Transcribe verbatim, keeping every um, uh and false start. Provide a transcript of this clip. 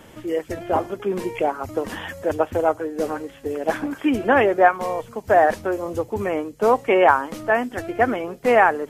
Sì, è senz'altro più indicato per la serata di domani sera. Sì, noi abbiamo scoperto in un documento che Einstein praticamente alle